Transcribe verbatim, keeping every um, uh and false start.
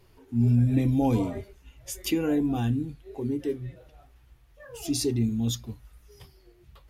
Memoir: Still Rayman committed suicide in Moscow.